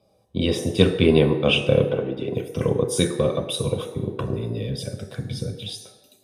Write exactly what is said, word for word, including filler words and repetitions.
Я с нетерпением ожидаю проведения второго цикла обзоров и выполнения взятых обязательств.